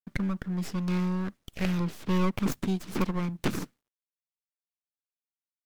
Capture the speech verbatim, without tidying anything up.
como comisionado de Alfredo Castillo Cervantes.